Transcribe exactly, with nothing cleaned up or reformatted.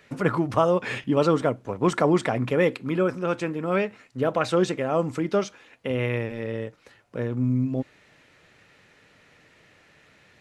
preocupado y vas a buscar. Pues busca, busca. En Quebec, mil novecientos ochenta y nueve, ya pasó y se quedaron fritos. Eh, eh,